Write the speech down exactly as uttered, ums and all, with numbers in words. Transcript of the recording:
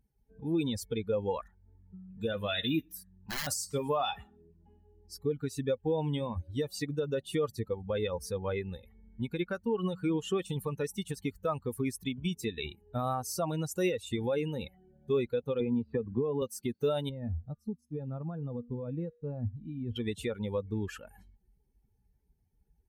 Вынес приговор. Говорит Москва. Сколько себя помню, я всегда до чертиков боялся войны. Не карикатурных и уж очень фантастических танков и истребителей, а самой настоящей войны. Той, которая несет голод, скитание, отсутствие нормального туалета и ежевечернего душа.